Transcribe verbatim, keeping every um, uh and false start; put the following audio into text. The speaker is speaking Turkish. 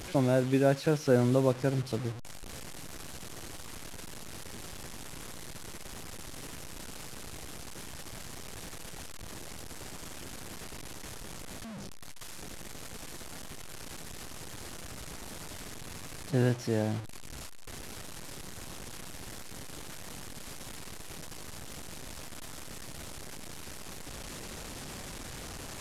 Eğer biri açarsa yanında bakarım tabi. Evet ya.